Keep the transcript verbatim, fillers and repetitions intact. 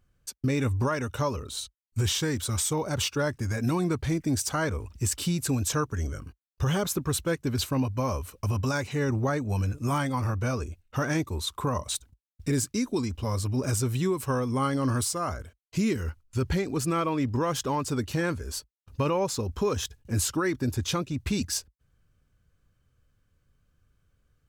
made of brighter colors. The shapes are so abstracted that knowing the painting's title is key to interpreting them. Perhaps the perspective is from above, of a black-haired white woman lying on her belly, her ankles crossed. It is equally plausible as a view of her lying on her side. Here, the paint was not only brushed onto the canvas, but also pushed and scraped into chunky peaks